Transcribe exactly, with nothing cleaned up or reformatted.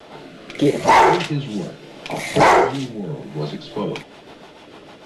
Through his work, a whole new world was exposed.